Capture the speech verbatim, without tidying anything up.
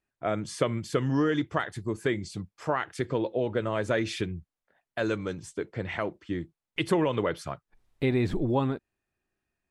um, some, some really practical things, some practical organization elements that can help you. It's all on the website. It is one